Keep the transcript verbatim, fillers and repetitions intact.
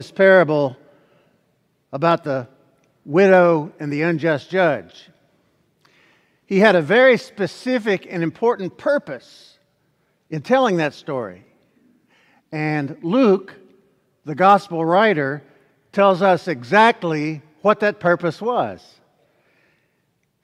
This parable about the widow and the unjust judge. He had a very specific and important purpose in telling that story. And Luke, the gospel writer, tells us exactly what that purpose was.